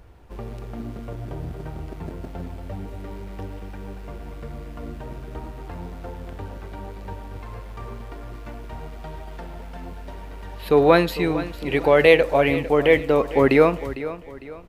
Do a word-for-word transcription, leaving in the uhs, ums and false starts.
So once you recorded or imported the audio,